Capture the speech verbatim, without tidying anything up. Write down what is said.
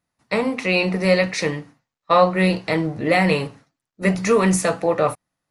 Entry into the election, Haugry and Blaney withdrew in support of it.